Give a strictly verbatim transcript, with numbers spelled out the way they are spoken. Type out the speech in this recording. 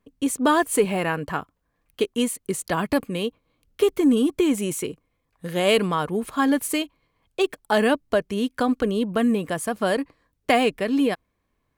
इस बात से हैरान था कि इस स्टार्ट अप ने कितनी तेजी से गैर मारूफ हालत से एक अरब पति कंपनी बनने का सफर तय कर लिया।